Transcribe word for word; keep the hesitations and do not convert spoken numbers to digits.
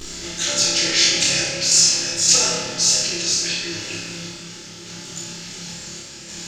concentration camps and suddenly disappeared.